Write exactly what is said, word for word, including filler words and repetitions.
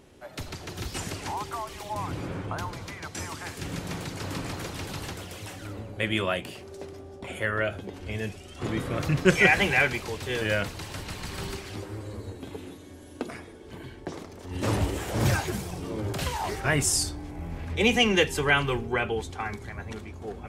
Maybe like Hera painted would be fun. Yeah, I think that would be cool too. Yeah. Nice. Anything that's around the Rebels time frame, I think would be cool.